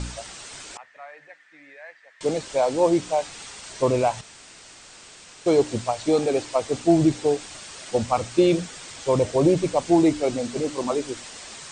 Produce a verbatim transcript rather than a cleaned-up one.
a través de actividades y acciones pedagógicas sobre la y ocupación del espacio público, compartir sobre política pública del entorno informal y social.